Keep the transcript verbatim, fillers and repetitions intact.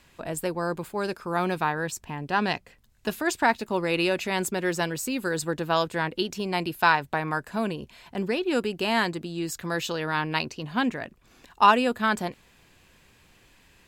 as they were before the coronavirus pandemic. The first practical radio transmitters and receivers were developed around eighteen ninety-five by Marconi, and radio began to be used commercially around nineteen hundred. Audio content